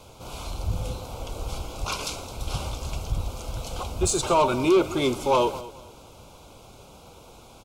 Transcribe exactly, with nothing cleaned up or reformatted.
This is called a neoprene float.